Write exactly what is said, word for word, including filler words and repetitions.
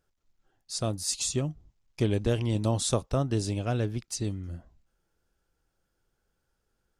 sans discussion, que le dernier nom sortant désignera la victime.